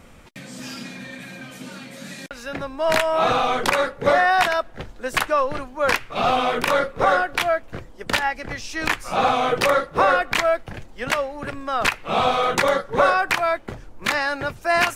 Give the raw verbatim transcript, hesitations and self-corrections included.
In the morning, hard work, work. Get up, let's go to work. Hard work, work. Hard work, you pack up your chutes. Hard work, work. Hard work, you load them up. Hard work, work. Hard work, manifest.